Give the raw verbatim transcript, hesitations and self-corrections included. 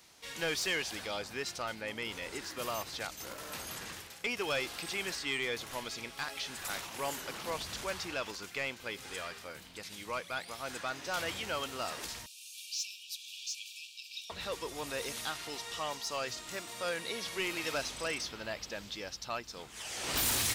No, seriously guys, this time they mean it. It's the last chapter. Either way, Kojima Studios are promising an action-packed romp across twenty levels of gameplay for the iPhone, getting you right back behind the bandana you know and love. I can't help but wonder if Apple's palm-sized pimp phone is really the best place for the next M G S title.